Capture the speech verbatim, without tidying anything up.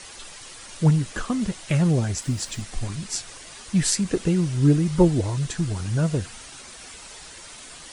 When you come to analyze these two points, you see that they really belong to one another.